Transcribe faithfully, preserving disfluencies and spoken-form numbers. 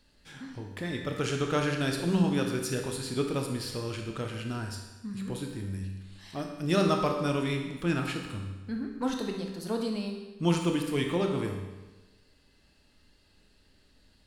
OK, pretože dokážeš nájsť o mnoho viac vecí, ako si si doteraz myslel, že dokážeš nájsť. Mm-hmm. Ich pozitívnych. A nielen na partnerovi, úplne na všetkom. Mm-hmm. Môže to byť niekto z rodiny. Môžu to byť tvoji kolegovia.